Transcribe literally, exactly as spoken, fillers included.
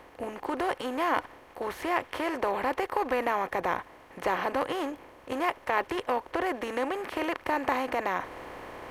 ᱩᱱᱠᱩ ᱫᱚ ᱤᱧᱟᱹᱜ ᱠᱩᱥᱤᱭᱟᱜ ᱠᱷᱮᱞ ᱫᱚᱦᱲᱟ ᱛᱮᱠᱚ ᱵᱮᱱᱟᱣ ᱟᱠᱟᱫᱟ, ᱡᱟᱦᱟᱸ ᱫᱚ ᱤᱧ ᱤᱧᱟᱹᱜ ᱠᱟᱹᱴᱤᱡ ᱚᱠᱛᱚ ᱨᱮ ᱫᱤᱱᱟᱹᱢᱤᱧ ᱠᱷᱮᱞᱮᱫ ᱠᱟᱱ ᱛᱟᱦᱮᱸ ᱠᱟᱱᱟ ᱾